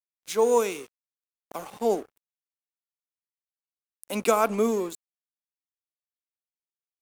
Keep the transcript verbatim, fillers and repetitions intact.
joy, our hope. And God moves